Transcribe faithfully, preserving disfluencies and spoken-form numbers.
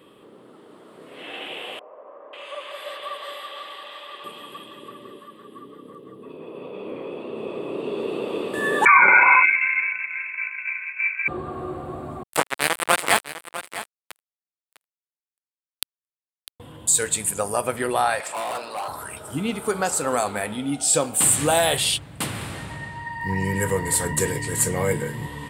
Searching for the love of your life online. You need to quit messing around, man. You need some flesh. When you live on this idyllic little island,